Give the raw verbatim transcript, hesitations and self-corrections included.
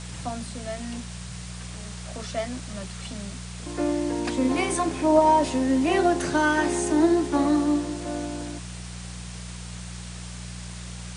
fin de semaine prochaine, on a tout fini. Je les emploie, je les retrace en vain.